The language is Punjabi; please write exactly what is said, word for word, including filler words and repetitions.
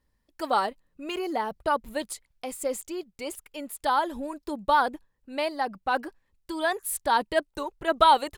ਇੱਕ ਵਾਰ ਮੇਰੇ ਲੈਪਟਾਪ ਵਿੱਚ S S D disc install ਹੋਣ ਤੋਂ ਬਾਅਦ, ਮੈਂ ਲਗਭਗ ਤੁਰੰਤ ਸਟਾਰਟਅੱਪ ਤੋਂ ਪ੍ਰਭਾਵਿਤ